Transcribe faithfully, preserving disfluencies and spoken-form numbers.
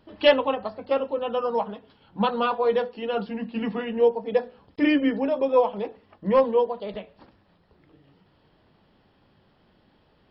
kenn ku ne parce que kenn ku ne da doon wax ne man maa koy def kii naan suñu kilifa yi ñoo ko fi def tribu bu ne bëgg a wax ne ñoom ñoo ko cay teg